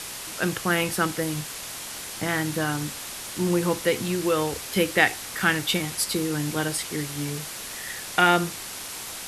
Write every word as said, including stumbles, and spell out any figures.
and playing something, and um, we hope that you will take that kind of chance too and let us hear you. Um,